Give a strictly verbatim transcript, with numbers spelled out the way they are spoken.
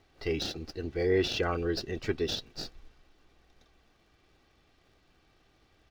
interpretations in various genres and traditions.